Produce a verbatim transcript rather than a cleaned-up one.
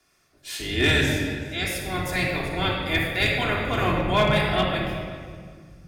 She is. It's gonna take a one if they want to put a woman up.